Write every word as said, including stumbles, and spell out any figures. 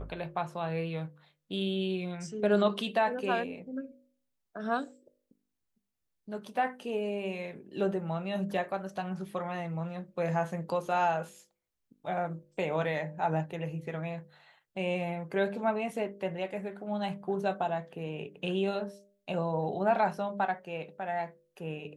lo que les pasó a ellos. Y, pero no Sí, quita pero sabes, que, Uno- ajá, no quita que los demonios, ya cuando están en su forma de demonios, pues hacen cosas ah, peores a las que les hicieron ellos. Eh, creo que más bien se tendría que ser como una excusa para que ellos, eh, o una razón para que, para que